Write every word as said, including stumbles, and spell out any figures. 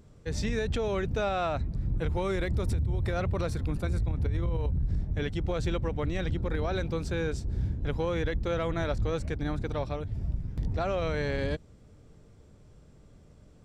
Sí, de hecho ahorita el juego directo se tuvo que dar por las circunstancias, como te digo, el equipo así lo proponía, el equipo rival, entonces el juego directo era una de las cosas que teníamos que trabajar hoy. Claro, eh,